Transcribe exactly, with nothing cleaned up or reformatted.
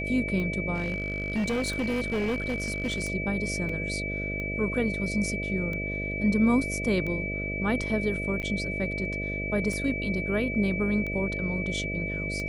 Few came to buy, and those who did were looked at suspiciously by the sellers, for credit was insecure, and the most stable might have their fortunes affected by the sweep in the great neighboring port among the shipping houses.